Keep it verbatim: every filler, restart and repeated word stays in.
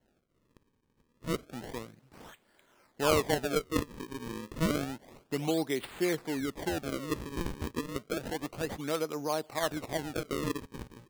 Whereas having the mortgage, fearful your children are missing the best education, know that the right party hasn't